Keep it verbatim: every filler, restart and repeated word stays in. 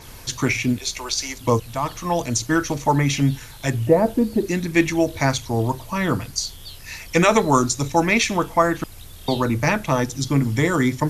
Christian is to receive both doctrinal and spiritual formation adapted to individual pastoral requirements. In other words, the formation required for already baptized is going to vary from